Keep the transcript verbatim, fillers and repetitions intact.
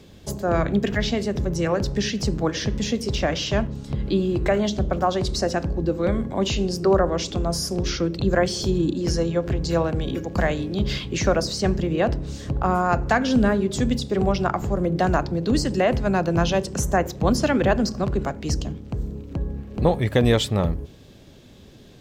Не прекращайте этого делать, пишите больше, пишите чаще. И, конечно, продолжайте писать, откуда вы. Очень здорово, что нас слушают и в России, и за ее пределами, и в Украине. Еще раз всем привет. А также на YouTube теперь можно оформить донат Медузе. Для этого надо нажать «Стать спонсором» рядом с кнопкой подписки. Ну и, конечно,